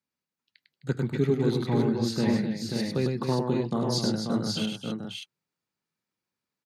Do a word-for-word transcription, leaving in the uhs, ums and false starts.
The computer was going insane, displayed complete nonsense on the